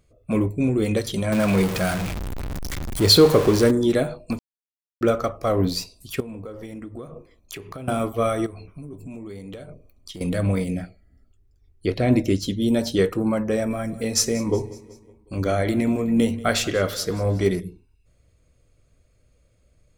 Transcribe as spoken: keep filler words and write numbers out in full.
mu lukumi lwenda kinaana mu etaano. Yasooka kuzannyira mu Black Pearls eky'omugava Endugwa kyokka n'avaayo mu lukumi lwenda kyenda mu ena. Yatandika ekibiina kye yatuuma Diamond Ensemble ng'ali ne munne Ashraf Ssemwogerere.